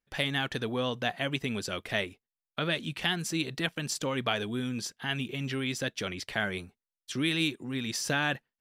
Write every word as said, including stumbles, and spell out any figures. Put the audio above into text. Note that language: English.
paying out to the world that everything was okay. However, you can see a different story by the wounds and the injuries that Johnny's carrying. It's really, really sad,